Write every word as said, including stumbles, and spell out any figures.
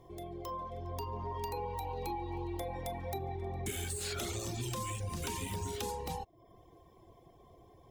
It's Halloween, baby.